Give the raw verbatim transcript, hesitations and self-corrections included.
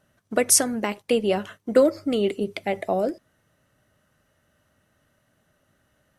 but some bacteria don't need it at all.